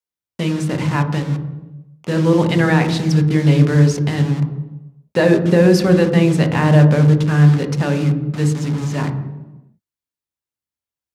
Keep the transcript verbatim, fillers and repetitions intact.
things that happen, the little interactions with your neighbors, and th- those were the things that add up over time that tell you this is exact